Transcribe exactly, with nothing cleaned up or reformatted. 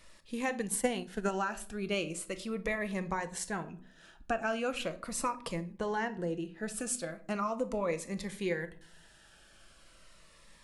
He had been saying for the last three days that he would bury him by the stone, but Alyosha, Krasotkin, the landlady, her sister, and all the boys interfered.